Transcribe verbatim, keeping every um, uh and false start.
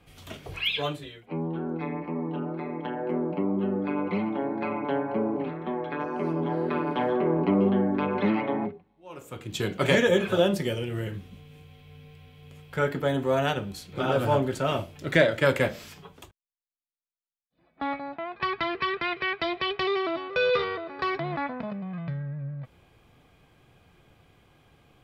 Run to you. What a fucking tune. Okay. Who'd put them together in a room? Kurt Cobain and Bryan Adams. Left on guitar. Okay, okay, okay.